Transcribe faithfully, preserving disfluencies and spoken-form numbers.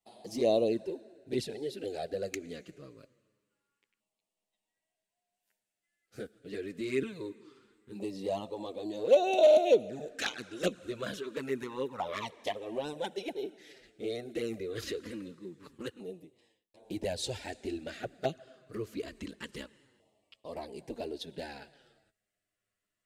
ziarah itu besoknya sudah nggak ada lagi penyakit wabah. Jadi tiru, nanti ziarah ke makamnya, eh, buka gelap dimasukkan nanti mau kurang ajar kan malah mati ini, enteng dimasukkan ke kuburan nanti. Idza sahhatil mahabbah rufi'atil adab. Orang itu kalau sudah